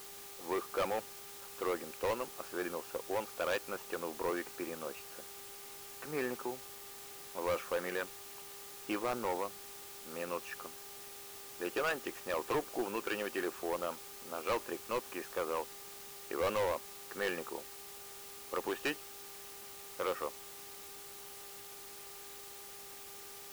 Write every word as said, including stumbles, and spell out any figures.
Вы к кому? Строгим тоном осведомился он, старательно стянув брови к переносице. К Мельникову. Ваша фамилия? Иванова. Минуточку. Лейтенантик снял трубку внутреннего телефона, нажал три кнопки и сказал: Иванова, к Мельникову. Пропустить? Хорошо.